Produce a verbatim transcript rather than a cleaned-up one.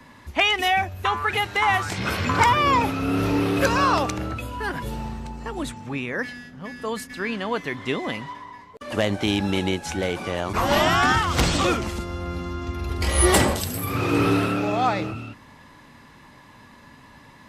Hey in there! Don't forget this! Hey! No! Huh. That was weird. I hope those three know what they're doing. Twenty minutes later. Boy!